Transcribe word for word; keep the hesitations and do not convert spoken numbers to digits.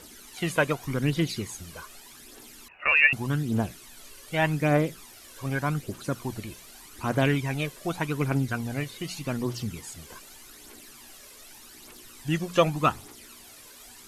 실사격 훈련을 실시했습니다. 공군은 이날 해안가의 격렬한 곡사포들이 바다를 향해 포사격을 하는 장면을 실시간으로 중계했습니다. 미국 정부가